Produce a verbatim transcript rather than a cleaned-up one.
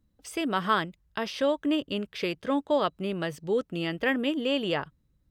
सबसे महान, अशोक ने इन क्षेत्रों को अपने मजबूत नियंत्रण में ले लिया।